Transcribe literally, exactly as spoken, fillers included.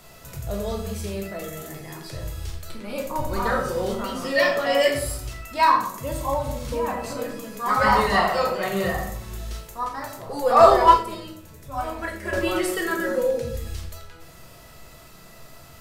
A gold B C A player in right now, so. Can they? Oh, wait, there are gold B C A players? Yeah, there's always gold. Yeah, so I knew that. Oh, I knew that. Ooh, oh, oh, but it could be just another gold.